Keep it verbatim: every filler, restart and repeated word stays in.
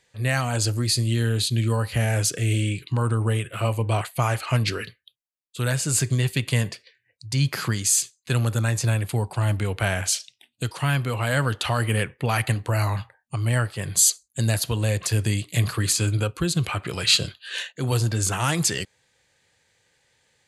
Now, as of recent years, New York has a murder rate of about five hundred. So that's a significant decrease than when the nineteen ninety-four crime bill passed. The crime bill, however, targeted Black and brown Americans, and that's what led to the increase in the prison population. It wasn't designed to